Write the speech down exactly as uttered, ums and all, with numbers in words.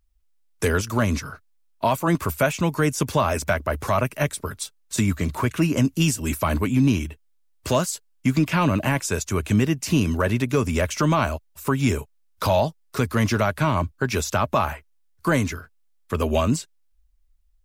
There's Grainger, offering professional-grade supplies backed by product experts so you can quickly and easily find what you need. Plus, you can count on access to a committed team ready to go the extra mile for you. Call, click Grainger dot com, or just stop by. Grainger, for the ones